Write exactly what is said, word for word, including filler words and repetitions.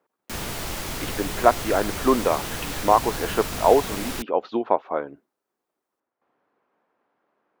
Ich bin platt wie eine Flunder, stieß Markus erschöpft aus und ließ sich aufs Sofa fallen.